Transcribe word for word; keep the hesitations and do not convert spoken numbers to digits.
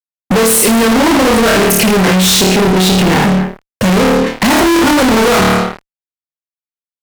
بس إنه مو موضوع نتكلم عن الشكل بشكل عام. طيب هذا هو الموضوع.